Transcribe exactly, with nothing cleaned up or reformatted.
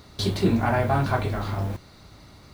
คิดถึงอะไรบ้างครับเกี่ยวกับเขา